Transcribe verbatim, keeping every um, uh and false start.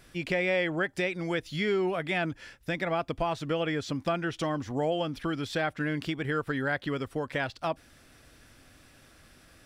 E K A, Rick Dayton with you. Again, thinking about the possibility of some thunderstorms rolling through this afternoon. Keep it here for your AccuWeather forecast up